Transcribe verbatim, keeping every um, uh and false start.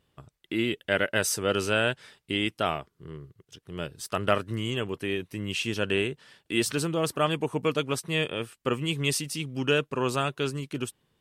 i R S verze, i ta, řekněme, standardní, nebo ty, ty nižší řady. Jestli jsem to ale správně pochopil, tak vlastně v prvních měsících bude pro zákazníky dost